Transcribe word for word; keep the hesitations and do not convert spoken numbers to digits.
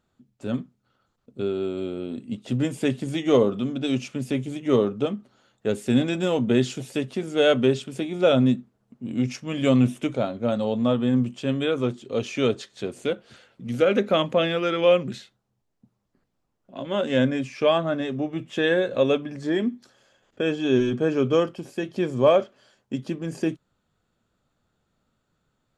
Gittim. Ee, iki bin sekizi gördüm. Bir de üç bin sekizi gördüm. Ya senin dediğin o beş yüz sekiz veya beş bin sekizler hani üç milyon üstü kanka. Hani onlar benim bütçemi biraz aş- aşıyor açıkçası. Güzel de kampanyaları varmış. Ama yani şu an hani bu bütçeye alabileceğim Peugeot, Peugeot dört yüz sekiz var. iki bin sekiz